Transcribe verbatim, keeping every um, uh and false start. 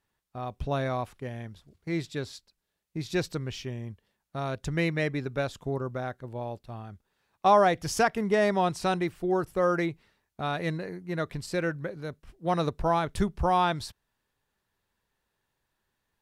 uh, playoff games. He's just he's just a machine. Uh, to me, maybe the best quarterback of all time. All right, the second game on Sunday, four thirty, uh, in you know considered the one of the prime two primes.